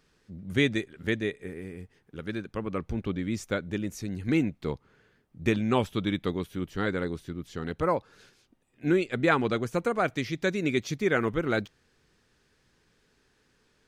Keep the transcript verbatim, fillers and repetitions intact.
vede, vede, eh, la vede proprio dal punto di vista dell'insegnamento del nostro diritto costituzionale, della Costituzione. Però noi abbiamo da quest'altra parte i cittadini che ci tirano per la